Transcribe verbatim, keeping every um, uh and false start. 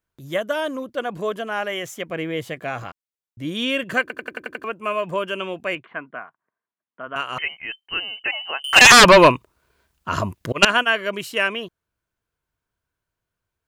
यदा नूतनभोजनालयस्य परिवेषकाः दीर्घकालात् मम भोजनम् उपैक्षन्त तदा अहं पुनः न गमिष्यामि।